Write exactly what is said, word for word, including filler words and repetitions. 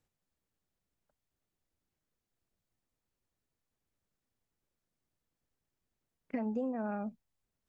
肯定啊。